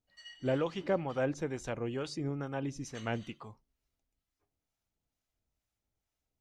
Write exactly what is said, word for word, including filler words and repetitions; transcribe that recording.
La lógica modal se desarrolló sin un análisis semántico.